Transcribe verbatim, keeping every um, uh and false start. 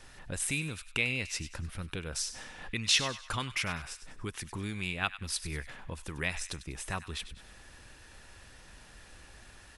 A scene of gaiety confronted us, in sharp contrast with the gloomy atmosphere of the rest of the establishment.